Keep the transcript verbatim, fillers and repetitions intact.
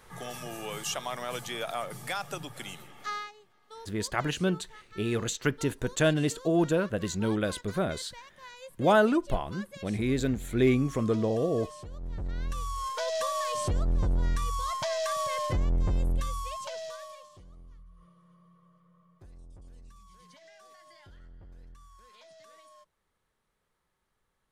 como chamaram ela de a gata do crime. The establishment, a restrictive paternalist order that is no less perverse. While Lupin, when he isn't fleeing from the law or